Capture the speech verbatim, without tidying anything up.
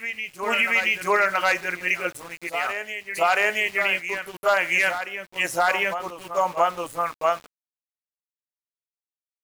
कुछ भी नहीं छोड़न लगा। इधर मेरी गल सुनी कि सारे ने जड़ी करतूतां हैगियां ये सारियां करतूतां बंद हो सन बंद